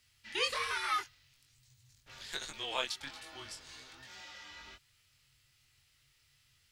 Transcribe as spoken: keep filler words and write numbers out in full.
No high-pitched voice.